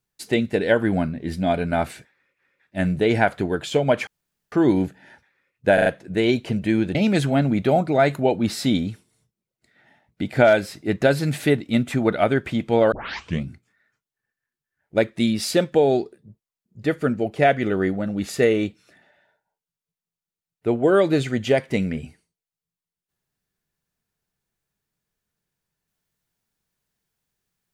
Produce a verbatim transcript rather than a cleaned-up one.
think that everyone is not enough, and they have to work so much to prove that they can do. The shame is when we don't like what we see because it doesn't fit into what other people are doing. Like the simple, different vocabulary when we say, the world is rejecting me.